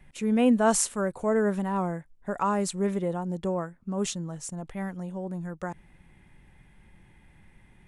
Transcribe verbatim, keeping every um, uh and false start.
She remained thus for a quarter of an hour, her eyes riveted on the door, motionless and apparently holding her breath.